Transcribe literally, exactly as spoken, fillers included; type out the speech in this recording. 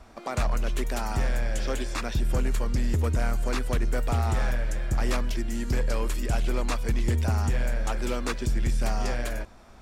Para Undertaker, yeah. Shorty now she falling for me, but I am falling for the pepper. Yeah. I am the Nime L V, I don't know my any hater. Yeah. I don't know my just Lisa. Yeah.